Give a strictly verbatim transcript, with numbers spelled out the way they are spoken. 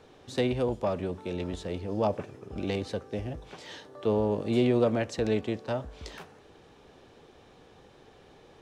सही है, वो पावर योग के लिए भी सही है, वो आप ले सकते हैं। तो ये योगा मैट से रिलेटेड था।